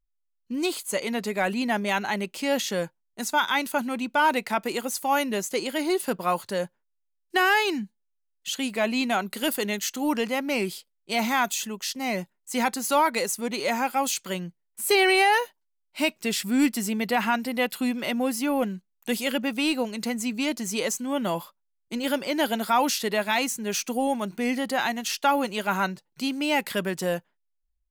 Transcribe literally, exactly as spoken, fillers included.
Nichts erinnerte Galina mehr an eine Kirsche. Es war einfach nur die Badekappe ihres Freundes, der ihre Hilfe brauchte. »Nein!« schrie Galina und griff in den Strudel der Milch. Ihr Herz schlug schnell. Sie hatte Sorge, es würde ihr herausspringen. »Cereal?« Hektisch wühlte sie mit der Hand in der trüben Emulsion. Durch ihre Bewegung intensivierte sie es nur noch. In ihrem Inneren rauschte der reißende Strom und bildete einen Stau in ihrer Hand, die mehr kribbelte.